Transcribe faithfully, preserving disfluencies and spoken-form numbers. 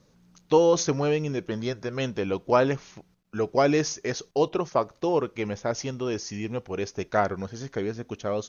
todos se mueven independientemente, lo cual es, lo cual es, es otro factor que me está haciendo decidirme por este carro. No sé si es que habías escuchado